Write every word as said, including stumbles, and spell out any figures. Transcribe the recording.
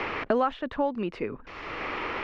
Elisha told me to.